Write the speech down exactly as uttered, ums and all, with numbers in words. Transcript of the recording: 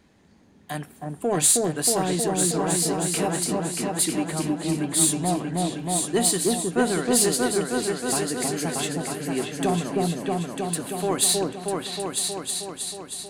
and, and force the size of the thoracic cavity to become even smaller. This is further assisted by the contraction of the abdominal to force